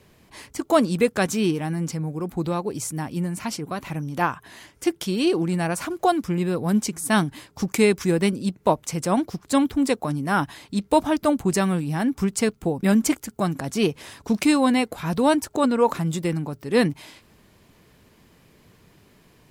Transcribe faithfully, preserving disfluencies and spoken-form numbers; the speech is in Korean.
특권 이백 가지라는 제목으로 보도하고 있으나 이는 사실과 다릅니다. 특히 우리나라 삼권 분립의 원칙상 국회에 부여된 입법, 재정, 국정통제권이나 입법활동 보장을 위한 불체포, 면책특권까지 국회의원의 과도한 특권으로 간주되는 것들은